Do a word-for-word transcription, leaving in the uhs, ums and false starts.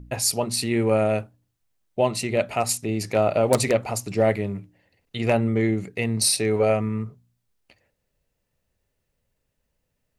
yes, once you uh once you get past these guys, uh, once you get past the dragon, you then move into um